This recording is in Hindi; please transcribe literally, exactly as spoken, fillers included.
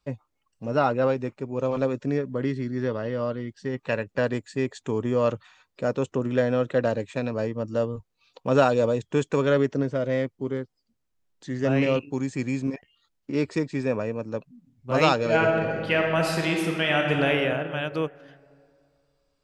मजा आ गया भाई देख के पूरा, मतलब इतनी बड़ी सीरीज है भाई, और एक से एक कैरेक्टर, एक से एक स्टोरी, और क्या तो स्टोरी लाइन है और क्या डायरेक्शन है भाई, मतलब मजा आ गया भाई। ट्विस्ट वगैरह भी इतने सारे हैं पूरे सीजन में और भाई पूरी सीरीज में, एक से एक चीजें भाई, मतलब मजा भाई आ गया भाई क्या देख के। क्या मस्त सीरीज तुमने याद दिलाई यार। मैंने तो